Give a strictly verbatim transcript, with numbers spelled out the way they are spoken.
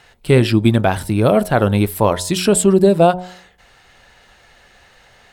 که ژوبین بختیار ترانه فارسیش را سروده و